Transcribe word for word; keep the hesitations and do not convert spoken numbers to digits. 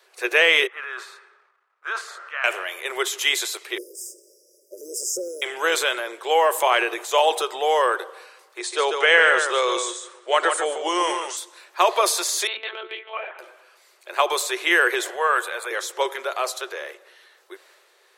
Today it is this gathering in which Jesus appears. He is the same risen and glorified and exalted Lord. He still, he still bears, bears those wonderful, wonderful wounds. Help us to see him and be glad. And help us to hear his words as they are spoken to us today.